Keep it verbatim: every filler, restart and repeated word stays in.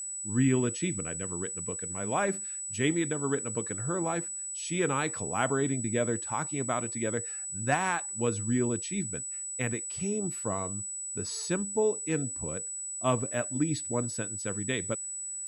real achievement. I'd never written a book in my life. Jamie had never written a book in her life. She and I collaborating together, talking about it together, that was real achievement. And it came from the simple input of at least one sentence every day. But